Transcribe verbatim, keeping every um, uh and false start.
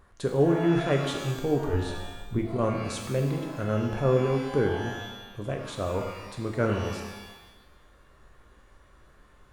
To all new hags and paupers we grant the splendid and unparalleled boon of exile to Magonius.